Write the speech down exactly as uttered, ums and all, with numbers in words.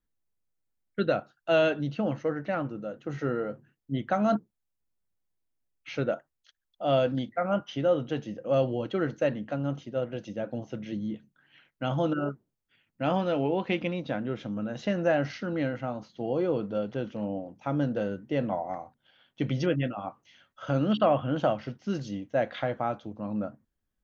是的，呃，你听我说是这样子的，就是你刚刚是的，呃，你刚刚提到的这几家，呃，我就是在你刚刚提到的这几家公司之一。然后呢，然后呢，我我可以跟你讲，就是什么呢？现在市面上所有的这种他们的电脑啊，就笔记本电脑啊，很少很少是自己在开发组装的。